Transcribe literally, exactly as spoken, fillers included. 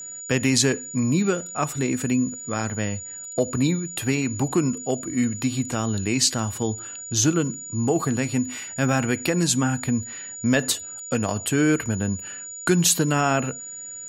bij deze nieuwe aflevering waar wij opnieuw twee boeken op uw digitale leestafel zullen mogen leggen en waar we kennis maken met een auteur, met een kunstenaar,